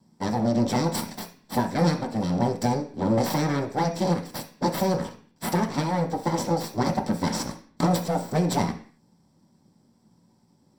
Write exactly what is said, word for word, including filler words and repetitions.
Other media jobs? So if you're not looking on LinkedIn, you'll miss out on great candidates. Like Sammy. Start hiring professionals like a professional. Post your free job.